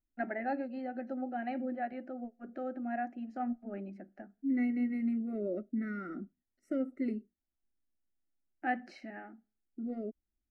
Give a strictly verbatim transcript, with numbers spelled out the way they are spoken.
करना पड़ेगा, क्योंकि अगर तुम वो गाना ही भूल जा रही हो तो वो तो तुम्हारा थीम सॉन्ग हो ही नहीं सकता। नहीं नहीं नहीं नहीं, वो अपना सॉफ्टली, अच्छा। वो